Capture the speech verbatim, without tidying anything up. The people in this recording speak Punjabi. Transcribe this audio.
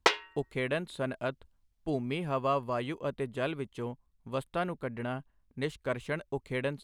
ਉਖੇੜਣ ਸਨਅਤ ਭੂਮੀ, ਹਵਾ, ਵਾਯੂ ਅਤੇ ਜਲ ਵਿੱਚੋਂ ਵਸਤਾਂ ਨੂੰ ਕੱਢਣਾ, ਨਿਸ਼ਕਰਸ਼ਣ ਉਖੇੜਣ